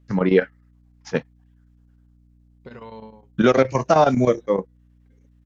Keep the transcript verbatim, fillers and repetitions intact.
se moría. Sí. Pero... Lo reportaban muerto.